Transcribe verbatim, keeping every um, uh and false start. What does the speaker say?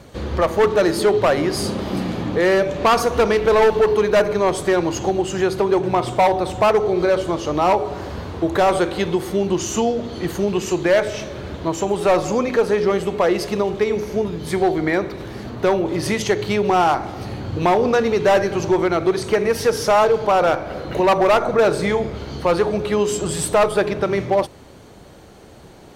para fortalecer o país. É, passa também pela oportunidade que nós temos como sugestão de algumas pautas para o Congresso Nacional, o caso aqui do Fundo Sul e Fundo Sudeste. Nós somos as únicas regiões do país que não tem um fundo de desenvolvimento, então existe aqui uma, uma unanimidade entre os governadores que é necessário para colaborar com o Brasil, fazer com que os, os estados aqui também possam